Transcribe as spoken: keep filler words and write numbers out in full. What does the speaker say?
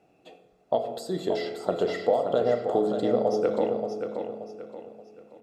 Auch psychisch hat der Sport daher positive Auswirkungen.